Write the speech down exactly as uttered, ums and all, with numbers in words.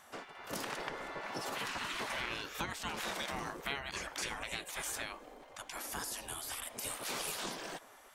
First off, we are very intelligent, so the professor knows how to deal with you.